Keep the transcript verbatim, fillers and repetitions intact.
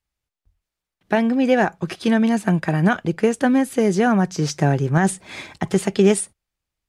番組ではお聞きの皆さんからのリクエストメッセージをお待ちしております。宛先です。